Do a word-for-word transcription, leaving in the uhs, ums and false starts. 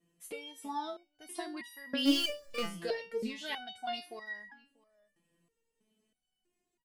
stays long this time, which for me is good, because usually I'm a twenty-four